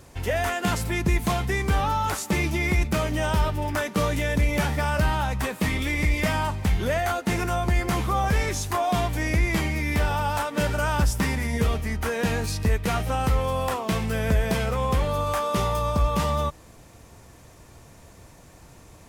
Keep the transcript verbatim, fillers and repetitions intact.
Και ένα σπίτι φωτεινό στη γειτονιά μου, με οικογένεια, χαρά και φιλία. Λέω τη γνώμη μου χωρίς φοβία, με δραστηριότητες και καθαρό νερό.